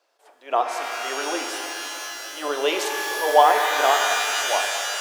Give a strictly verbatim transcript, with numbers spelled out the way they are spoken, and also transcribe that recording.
do not seek to be released. Be released from the wife, do not seek the wife.